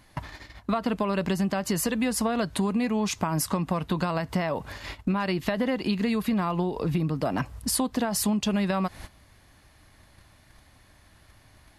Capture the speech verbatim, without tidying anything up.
Vaterpolo reprezentacija Srbije osvojila turnir u španskom Portugaleteu. Murray i Federer igraju u finalu Wimbledona. Sutra sunčano i veoma